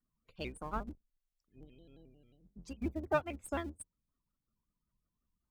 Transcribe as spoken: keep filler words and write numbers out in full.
Kazon? Do you think that makes sense?